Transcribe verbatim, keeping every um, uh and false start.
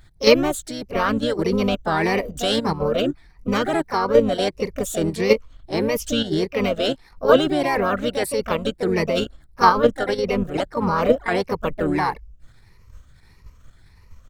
M S T பிராந்திய ஒருங்கிணைப்பாளர் Jaime Amorim நகர காவல் நிலையத்திற்கு சென்று எம் எஸ் டி ஏற்கனவே ஒலிவேரா ராட்ரிகஸை கண்டித்துள்ளதை காவல்துறையிடம் விளக்குமாறு அழைக்கப்பட்டுள்ளார்.